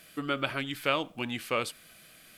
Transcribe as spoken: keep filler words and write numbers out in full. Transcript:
remember how you felt when you first